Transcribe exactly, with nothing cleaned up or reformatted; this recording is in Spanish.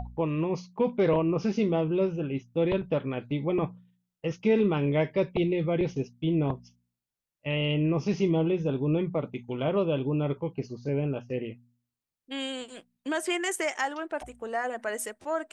conozco, pero no sé si me hablas de la historia alternativa. Bueno, es que el mangaka tiene varios spin-offs. Eh, no sé si me hables de alguno en particular o de algún arco que sucede en la serie. Mm, más bien es de algo en particular, me parece,